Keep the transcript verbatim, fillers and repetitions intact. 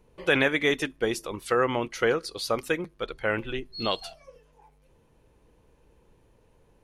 They navigated based on pheromone trails or something, but apparently not.